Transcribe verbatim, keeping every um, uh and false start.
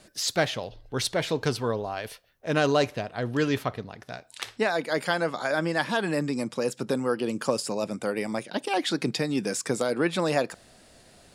special. We're special because we're alive. And I like that. I really fucking like that. Yeah, I, I kind of, I, I mean, I had an ending in place, but then we were getting close to eleven thirty. I'm like, I can actually continue this because I originally had